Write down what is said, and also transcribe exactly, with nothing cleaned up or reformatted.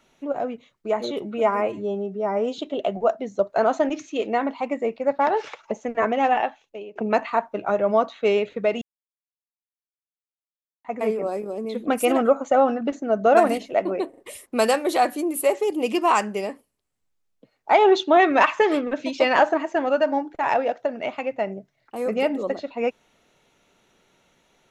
حلو قوي. بيعش... بيع... يعني بيعيشك الاجواء بالظبط. انا اصلا نفسي نعمل حاجه زي كده فعلا، بس نعملها بقى في في المتحف، في الاهرامات، في في باريس، حاجه زي ايوه كده. ايوه يعني نشوف مكان بصي، ونروحوا سوا ونلبس النضاره ما ونعيش الاجواء. ما دام مش عارفين نسافر نجيبها عندنا. ايوه مش مهم، احسن من ما فيش. يعني انا اصلا حاسه الموضوع ده ممتع قوي اكتر من اي حاجه تانية. ايوه ادينا بجد والله. بنستكشف حاجات.